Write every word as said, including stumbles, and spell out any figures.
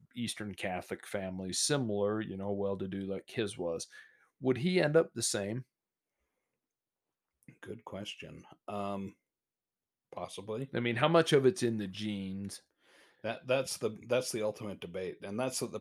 Eastern Catholic families, similar, you know, well-to-do like his was. Would he end up the same? Good question. Um, possibly. I mean, how much of it's in the genes? That that's the that's the ultimate debate, and that's the